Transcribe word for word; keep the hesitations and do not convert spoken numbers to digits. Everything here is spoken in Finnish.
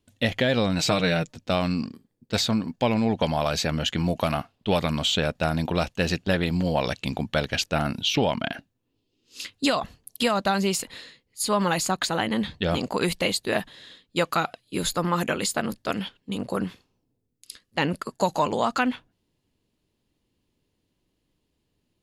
ehkä erilainen sarja, että tämä on, tässä on paljon ulkomaalaisia myöskin mukana tuotannossa ja tämä niin kuin lähtee sitten leviin muuallekin kuin pelkästään Suomeen. Joo, joo tämä on siis suomalais-saksalainen niin kuin yhteistyö, joka just on mahdollistanut ton, niin kuin, tämän koko luokan.